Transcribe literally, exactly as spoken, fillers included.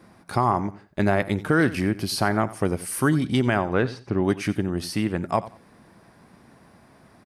com, and I encourage you to sign up for the free email list through which you can receive an up